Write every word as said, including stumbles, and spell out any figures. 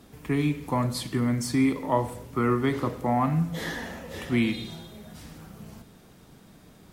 Three constituency of Berwick-upon-Tweed.